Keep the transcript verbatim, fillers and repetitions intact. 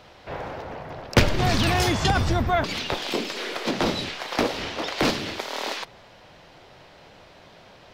There's an enemy shock trooper!